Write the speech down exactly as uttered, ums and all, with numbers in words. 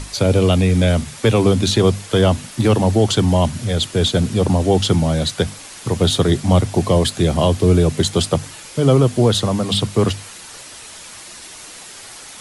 säädellä niin vedonlyöntisijoittaja Jorma Vuoksenmaa, E S P C:n Jorma Vuoksenmaa ja sitten professori Markku Kaustia Aalto-yliopistosta. Meillä Yle Puheessa on menossa pörs